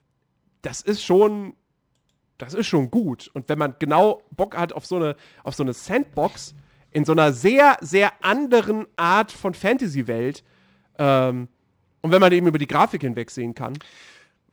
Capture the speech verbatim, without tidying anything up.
das ist schon, das ist schon gut. Und wenn man genau Bock hat auf so eine, auf so eine Sandbox in so einer sehr, sehr anderen Art von Fantasy-Welt, ähm, und wenn man eben über die Grafik hinwegsehen kann.